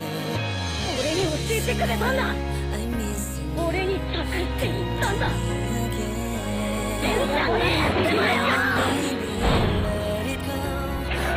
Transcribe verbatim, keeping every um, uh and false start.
俺に教えてくれたんだ。俺に託って言ったんだ。全然ねえってばよ。